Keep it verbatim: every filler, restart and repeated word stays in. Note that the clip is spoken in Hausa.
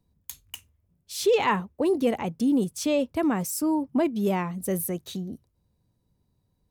Shi'a ƙungiyar addini ce ta masu mabiya Zazzaki.